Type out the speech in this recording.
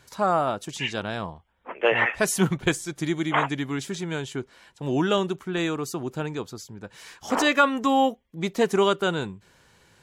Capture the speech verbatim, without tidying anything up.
스타 출신이잖아요. 네. 어, 패스면 패스, 드리블이면 드리블, 슛이면 슛. 정말 올라운드 플레이어로서 못하는 게 없었습니다. 허재 감독 밑에 들어갔다는